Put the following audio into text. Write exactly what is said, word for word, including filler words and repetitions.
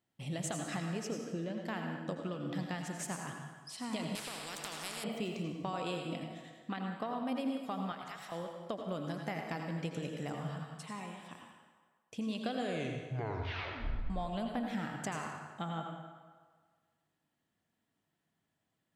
และสำคัญที่สุดคือเรื่องการตกหล่นทางการศึกษาอย่างที่บอกว่าต่อให้เรียนฟรีถึงป.เอกเนี่ยมันก็ไม่ได้มีความหมายถ้าเขาตกหล่นตั้งแต่การเป็นเด็กเล็กแล้วค่ะใช่ค่ะทีนี้ก็เลยมองเรื่องปัญหาจาก